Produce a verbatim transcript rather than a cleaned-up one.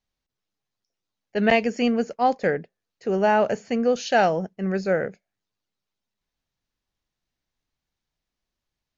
The magazine was altered to allow a single shell in reserve.